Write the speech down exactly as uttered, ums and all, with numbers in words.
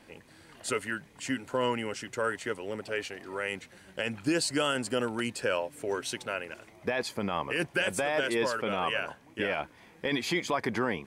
So if you're shooting prone, you want to shoot targets, you have a limitation at your range. And this gun's going to retail for six ninety-nine. That's phenomenal. It, that's that the best is part phenomenal. About it. Yeah, yeah. yeah. And it shoots like a dream.